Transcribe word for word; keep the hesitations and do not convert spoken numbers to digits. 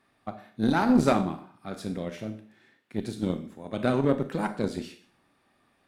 Langsamer als in Deutschland geht es nirgendwo. Aber darüber beklagt er sich